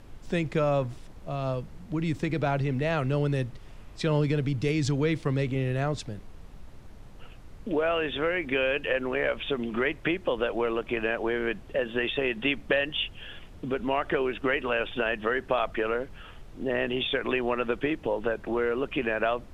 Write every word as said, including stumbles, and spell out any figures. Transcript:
think of, uh, what do you think about him now, knowing that it's only going to be days away from making an announcement? Well, he's very good, and we have some great people that we're looking at. We have, a, as they say, a deep bench, but Marco was great last night, very popular, and he's certainly one of the people that we're looking at out